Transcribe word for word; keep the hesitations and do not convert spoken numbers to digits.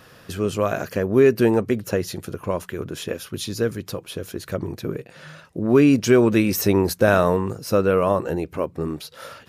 It was right, okay, we're doing a big tasting for the Craft Guild of Chefs, which is every top chef is coming to it. We drill these things down so there aren't any problems.